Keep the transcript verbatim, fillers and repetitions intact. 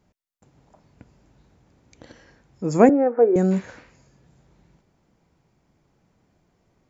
звание военных